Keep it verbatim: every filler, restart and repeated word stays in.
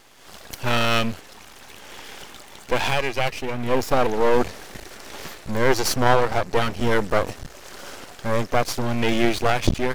Um, the hut is actually on the other side of the road, and there is a smaller hut down here, but I think that's the one they used last year.